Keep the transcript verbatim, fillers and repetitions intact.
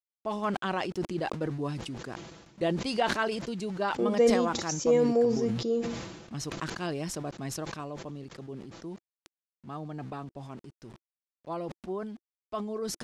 pohon ara itu tidak berbuah juga. Dan tiga kali itu juga mengecewakan pemilik kebun. Masuk akal ya Sobat Maestro kalau pemilik kebun itu mau menebang pohon itu. Walaupun pengurus